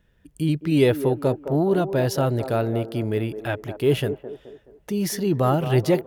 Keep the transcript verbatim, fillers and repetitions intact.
E P F O का पूरा पैसा निकालने की मेरी ऐप्लिकेशन तीसरी बार रिजेक्ट